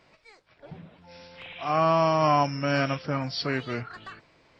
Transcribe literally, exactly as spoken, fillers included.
Oh man, I'm feeling sleepy.